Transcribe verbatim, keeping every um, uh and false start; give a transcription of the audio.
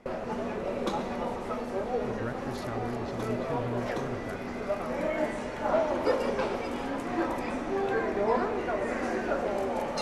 The director's salary is only two hundred short of that.